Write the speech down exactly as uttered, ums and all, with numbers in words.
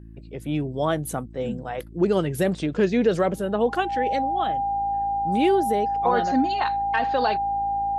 if you won something, like, we're gonna exempt you because you just represented the whole country and won. Music, or to me, I feel like